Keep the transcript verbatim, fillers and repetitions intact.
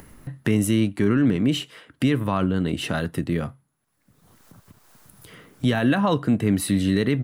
benzeri görülmemiş bir varlığına işaret ediyor. Yerli halkın temsilcileri